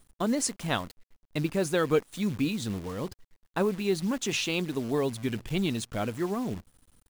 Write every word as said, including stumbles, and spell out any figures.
On this account, and because there are but few bees in the world, I would be as much ashamed of the world's good opinion as proud of your own.